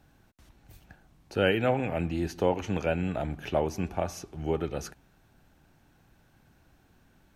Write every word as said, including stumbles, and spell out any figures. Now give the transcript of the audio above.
Zur Erinnerung an die historischen Rennen am Klausenpass wurde das